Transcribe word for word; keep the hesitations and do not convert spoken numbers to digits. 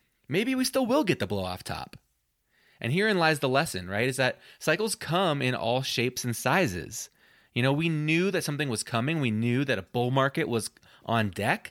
maybe we still will get the blow off top. And herein lies the lesson, right? Is that cycles come in all shapes and sizes. You know, we knew that something was coming. We knew that a bull market was on deck.